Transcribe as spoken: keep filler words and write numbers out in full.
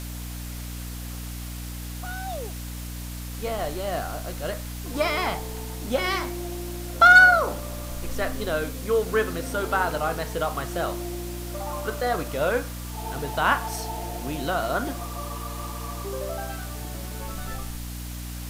Oh! Yeah, yeah, I, I got it. Yeah! Yeah! Oh! Except, you know, your rhythm is so bad that I mess it up myself. But there we go. And with that, we learn...